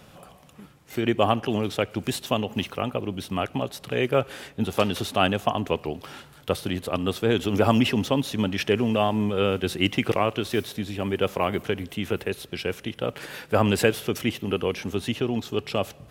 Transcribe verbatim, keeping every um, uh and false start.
für die Behandlung und gesagt, du bist zwar noch nicht krank, aber du bist Merkmalsträger, insofern ist es deine Verantwortung, dass du dich jetzt anders verhältst. Und wir haben nicht umsonst, ich meine, die Stellungnahmen äh, des Ethikrates jetzt, die sich ja mit der Frage prädiktiver Tests beschäftigt hat. Wir haben eine Selbstverpflichtung der deutschen Versicherungswirtschaft